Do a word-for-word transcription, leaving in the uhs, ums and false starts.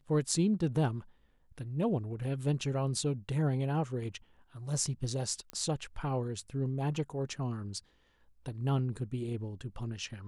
for it seemed to them that no one would have ventured on so daring an outrage unless he possessed such powers through magic or charms that none could be able to punish him.